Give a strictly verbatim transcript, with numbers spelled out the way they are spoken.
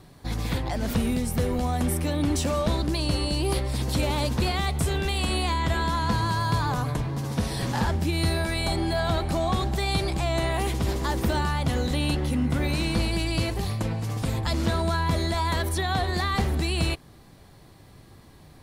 And the fears that once controlled me can't get to me at all. Up here in the cold thin air, I finally can breathe. I know I left a life behind.